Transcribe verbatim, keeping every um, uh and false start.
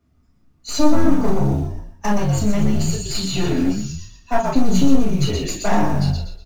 Sorghum and its many subsidiaries have continued to expand.